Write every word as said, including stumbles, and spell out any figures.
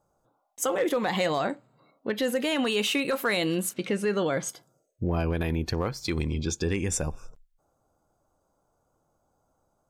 So I'm going to be talking about Halo, which is a game where you shoot your friends because they're the worst. Why would I need to roast you when you just did it yourself?